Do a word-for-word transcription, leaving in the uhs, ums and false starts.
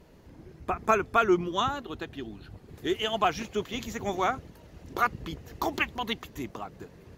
Pas, pas, le, pas le moindre tapis rouge. Et, et en bas, juste au pied, qui c'est qu'on voit? Brad Pitt. Complètement dépité, Brad.